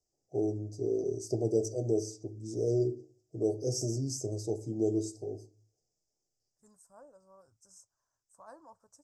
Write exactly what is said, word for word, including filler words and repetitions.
Und äh, ist nochmal ganz anders. Ich glaube, visuell, wenn du auch Essen siehst, dann hast du auch viel mehr Lust drauf. Auf jeden Fall. Also das, vor allem auch bei TikTok.